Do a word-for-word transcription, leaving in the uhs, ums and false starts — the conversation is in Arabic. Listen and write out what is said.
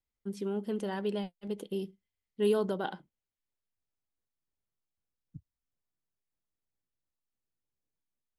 انتي ممكن تلعبي لعبة ايه؟ رياضة بقى.